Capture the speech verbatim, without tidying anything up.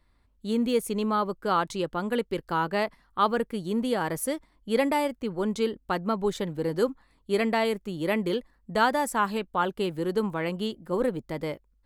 இந்திய சினிமாவுக்கு ஆற்றிய பங்களிப்பிற்காக அவருக்கு இந்திய அரசு இரண்டாயிரத்தி ஒன்றில் பத்ம பூஷன் விருதும், இரண்டாயிரத்தி இரண்டில் தாதாசாகேப் பால்கே விருதும் வழங்கி கௌரவித்தது.